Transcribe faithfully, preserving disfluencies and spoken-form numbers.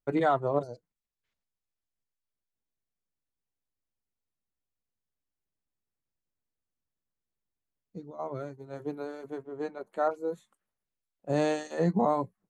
Variável, é. Igual, é. Na venda, venda de casas é, é igual.